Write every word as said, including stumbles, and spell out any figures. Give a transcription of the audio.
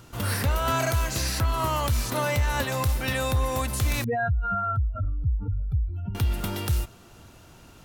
Хорошо, что я люблю тебя.